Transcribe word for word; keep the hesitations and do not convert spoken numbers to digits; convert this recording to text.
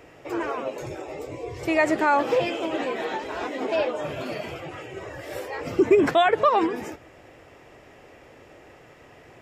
ঠিক আছে খাও। গরম।